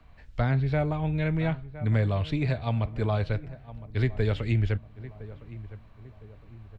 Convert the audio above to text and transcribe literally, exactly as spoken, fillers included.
pään sisällä ongelmia, niin meillä on siihen ammattilaiset. Ja sitten jos on ihmisen